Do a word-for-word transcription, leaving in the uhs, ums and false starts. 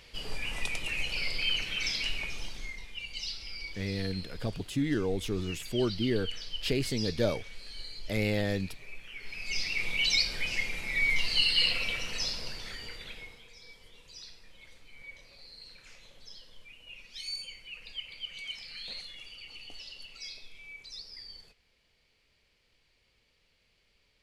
and a couple two-year-olds, so there's four deer chasing a doe. And